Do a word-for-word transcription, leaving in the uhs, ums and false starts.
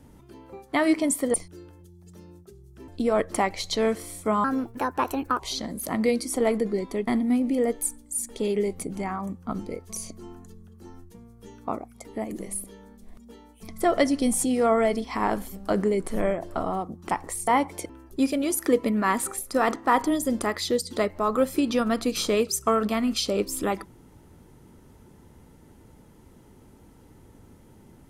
Now you can select your texture from um, the pattern options. I'm going to select the glitter and maybe let's scale it down a bit. Alright, like this. So as you can see, you already have a glitter uh, text. You can use clip-in masks to add patterns and textures to typography, geometric shapes or organic shapes like